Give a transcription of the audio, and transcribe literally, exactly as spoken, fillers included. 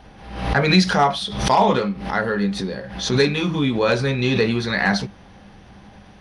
I mean, these cops followed him, I heard, into there. So they knew who he was, and they knew that he was going to ask them